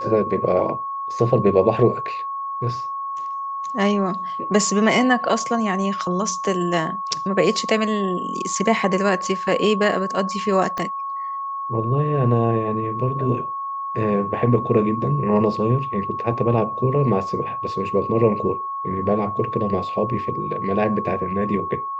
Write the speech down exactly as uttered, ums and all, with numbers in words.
بيبقى السفر بيبقى بحر واكل بس. ايوه. بس بما انك اصلا يعني خلصت ال ما بقيتش تعمل سباحة دلوقتي، فايه بقى بتقضي في وقتك؟ والله انا يعني برضو آه، بحب الكوره جدا من وانا صغير، يعني كنت حتى بلعب كوره مع السباحه، بس مش بتمرن كوره، يعني بلعب كوره كده مع اصحابي في الملاعب بتاعه النادي وكده.